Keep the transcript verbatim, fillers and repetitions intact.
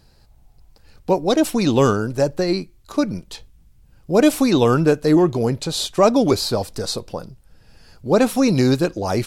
But what if we learned that they couldn't? What if we learned that they were going to struggle with self-discipline? What if we knew that life